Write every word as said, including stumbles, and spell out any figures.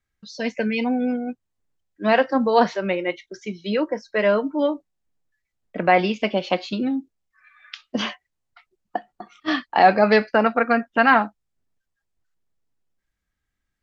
opções também não, não eram tão boas também, né? Tipo, civil, que é super amplo, trabalhista, que é chatinho. Aí eu acabei optando por condicional.